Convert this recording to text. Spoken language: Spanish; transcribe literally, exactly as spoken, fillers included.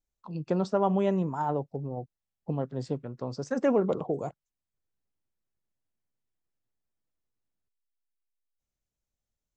como que no estaba muy animado como, como al principio, entonces es de volverlo a jugar.